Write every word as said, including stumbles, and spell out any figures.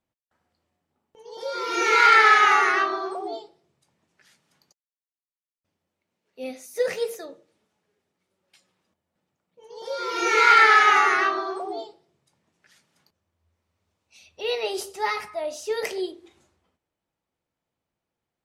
Le souriceau. Une histoire de souris.